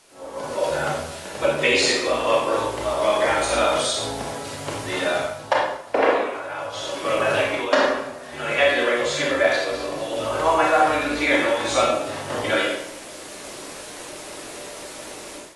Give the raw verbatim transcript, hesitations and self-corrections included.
Uh, but basically, uh, all kinds of setups, the uh, house, you put them in like you would, you know, they had the regular skimmer basket with a little hole in it. Oh my God, what are you doing here? And all of a sudden, you know, you